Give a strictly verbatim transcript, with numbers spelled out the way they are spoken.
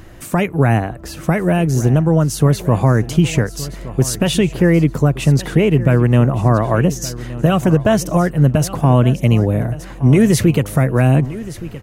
Fright Rags. Fright Rags is the number one source for horror t-shirts, with specially curated collections created by renowned horror artists. They offer the best art and the best quality anywhere. New this week at Fright Rag.